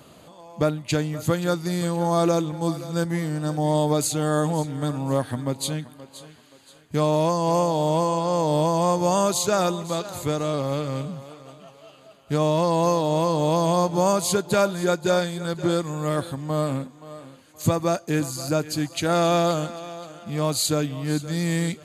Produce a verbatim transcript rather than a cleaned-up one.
بل كيف يذيع على المذنبين ما وسعهم من رحمتك يا واسع المغفرة يا باسط اليدين بالرحمة فبعزتك يا سيدي